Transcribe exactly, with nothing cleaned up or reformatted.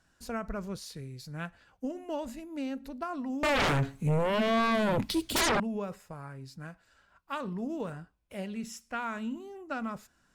mostrar para vocês, né? O movimento da Lua. O que, que a Lua faz, né? A Lua, ela está ainda na